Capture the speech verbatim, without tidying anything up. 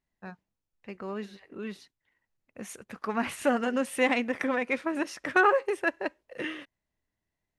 Ah, pegou os, os... Eu só tô começando, eu não sei ainda como é que faz as coisas.